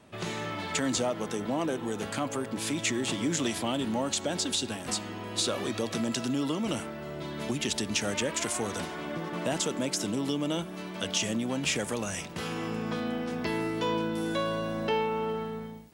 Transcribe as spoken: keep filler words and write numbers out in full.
Turns out what they wanted were the comfort and features you usually find in more expensive sedans. So we built them into the new Lumina. We just didn't charge extra for them. That's what makes the new Lumina a genuine Chevrolet.